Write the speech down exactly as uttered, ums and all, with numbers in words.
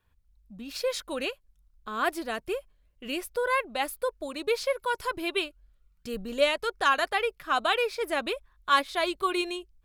বিশেষ করে আজ রাতে রেস্তোরাঁর ব্যস্ত পরিবেশের কথা ভেবে টেবিলে এত তাড়াতাড়ি খাবার এসে যাবে আশাই করিনি!